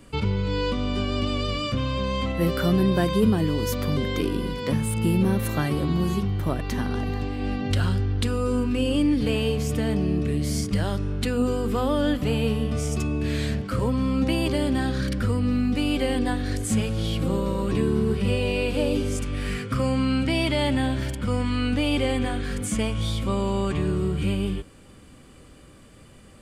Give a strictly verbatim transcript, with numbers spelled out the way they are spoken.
Willkommen bei gemalos punkt de, das GEMA-freie Musikportal. Dat du min liebsten bist, dat du wohl weißt. Komm bitte Nacht, komm bitte Nacht, sag wo du heist. Komm bitte Nacht, komm bitte Nacht, sag wo du heist.